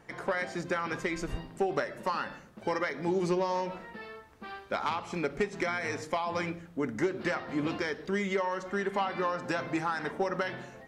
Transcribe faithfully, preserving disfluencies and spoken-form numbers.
crashes down and takes a fullback. Fine. Quarterback moves along. The option, the pitch guy is following with good depth. You look at three yards, three to five yards depth behind the quarterback.